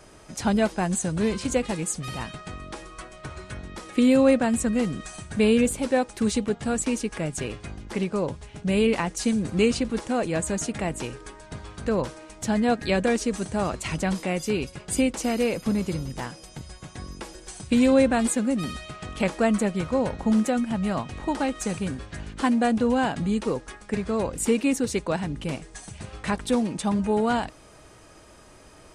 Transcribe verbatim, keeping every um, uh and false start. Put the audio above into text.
저녁 방송을 시작하겠습니다. 브이오에이 방송은 매일 새벽 두 시부터 세 시까지, 그리고 매일 아침 네 시부터 여섯 시까지, 또 저녁 여덟 시부터 자정까지 세 차례 보내드립니다. 브이오에이 방송은 객관적이고 공정하며 포괄적인 한반도와 미국 그리고 세계 소식과 함께 각종 정보와